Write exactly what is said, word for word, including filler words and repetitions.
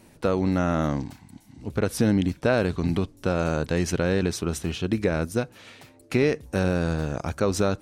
Una operazione militare condotta da Israele sulla striscia di Gaza che eh, ha causato